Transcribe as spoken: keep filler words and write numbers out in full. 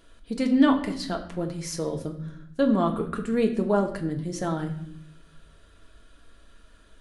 He did not get up when he saw them, though Margaret could read the welcome in his eye.